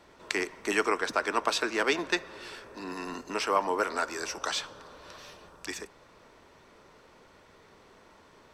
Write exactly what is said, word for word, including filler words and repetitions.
que, que yo creo que hasta que no pase el día veinte mmm, no se va a mover nadie de su casa. Dice...